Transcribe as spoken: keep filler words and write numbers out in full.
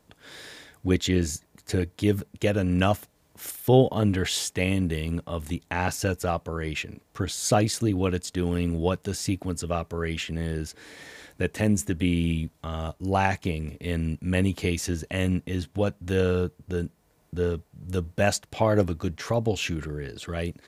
which is to give get enough full understanding of the asset's operation, precisely what it's doing, what the sequence of operation is. That tends to be uh, lacking in many cases, and is what the the the the best part of a good troubleshooter is, right?